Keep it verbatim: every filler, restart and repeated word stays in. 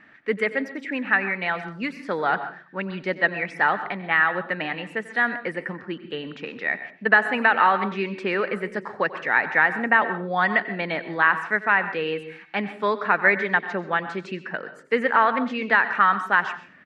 The difference between how your nails used to look when you did them yourself and now with the Mani system is a complete game changer. The best thing about Olive and June too is it's a quick dry. Dries in about one minute, lasts for five days, and full coverage in up to one to two coats. Visit olive and june dot com slash